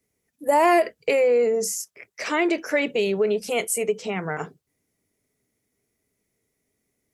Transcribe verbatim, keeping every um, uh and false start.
That is kind of creepy when you can't see the camera.